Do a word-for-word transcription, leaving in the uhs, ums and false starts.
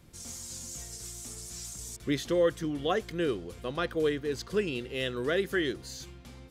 Restored to like new, the microwave is clean and ready for use.